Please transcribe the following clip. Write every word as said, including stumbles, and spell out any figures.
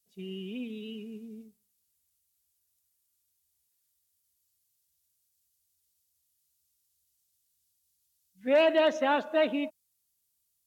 chi. ವೇದ ಶಾಸ್ತ್ರ ಹಿ